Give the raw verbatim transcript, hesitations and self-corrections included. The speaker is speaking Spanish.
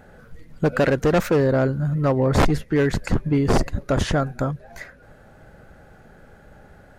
La carretera federal Novosibirsk-Bisk-Tashanta